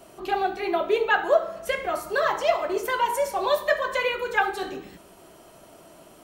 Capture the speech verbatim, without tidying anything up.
मुख्यमंत्री नवीन बाबू से प्रश्न आज ओडिशावासी समस्त पचारिया को चाहते।